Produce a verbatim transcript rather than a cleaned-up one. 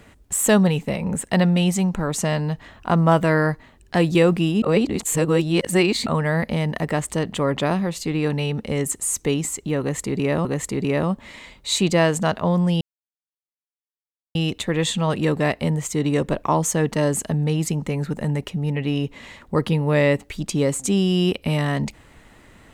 so many things. An amazing person, a mother, a yogi, owner in Augusta, Georgia. Her studio name is Space Yoga Studio. Yoga Studio. She does not only traditional yoga in the studio, but also does amazing things within the community, working with P T S D and